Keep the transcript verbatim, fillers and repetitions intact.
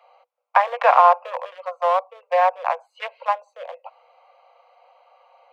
Einige Arten unserer Sorten werden als Zierpflanzen in